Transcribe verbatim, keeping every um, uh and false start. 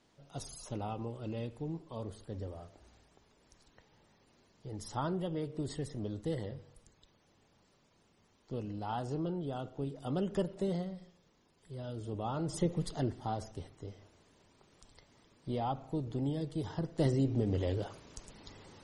अस्सलामु अलैकुम और उसका जवाब। इंसान जब एक दूसरे से मिलते हैं तो लाज़िमन या कोई अमल करते हैं या जुबान से कुछ अल्फाज कहते हैं। ये आपको दुनिया की हर तहजीब में मिलेगा।